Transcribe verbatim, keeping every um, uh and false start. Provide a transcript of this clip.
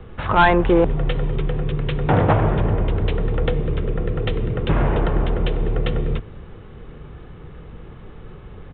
reingehen.